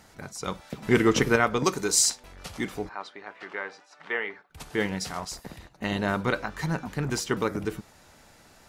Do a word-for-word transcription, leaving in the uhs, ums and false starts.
that. So we gotta go check that out. But look at this beautiful house we have here, guys. It's a very, very nice house. And uh, but I'm kind of, I'm kind of disturbed by like the different